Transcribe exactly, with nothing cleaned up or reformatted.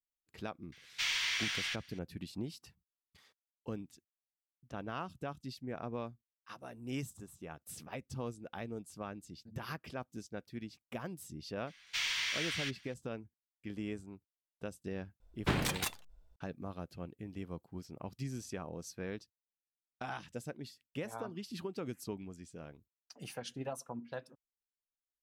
klappen. Gut, das klappte natürlich nicht. Und danach dachte ich mir aber, aber nächstes Jahr, zwanzig einundzwanzig, da klappt es natürlich ganz sicher. Und jetzt habe ich gestern gelesen, dass der E V Halbmarathon in Leverkusen auch dieses Jahr ausfällt. Ach, das hat mich gestern ja. richtig runtergezogen, muss ich sagen. Ich verstehe das komplett.